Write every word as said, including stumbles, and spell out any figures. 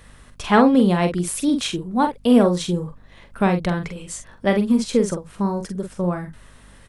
"Tell me, I beseech you, what ails you?" cried Dantes, letting his chisel fall to the floor.